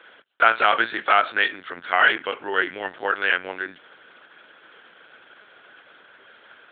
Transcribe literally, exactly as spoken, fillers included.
that's obviously fascinating from Carrie, but Rory, more importantly, I'm wondering,